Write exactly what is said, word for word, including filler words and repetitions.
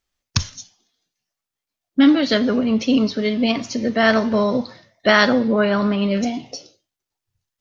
Members of the winning teams would advance to the Battle Bowl Battle Royal main event.